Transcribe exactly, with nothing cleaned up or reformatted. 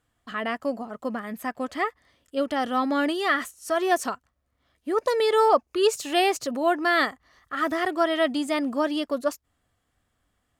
भाडाको घरको भान्साकोठा एउटा रमणीय आश्चर्य छ, यो त मेरो पिन्टरेस्ट बोर्डमा आधार गरेर डिजाइन गरिएको जस्तो पो छ!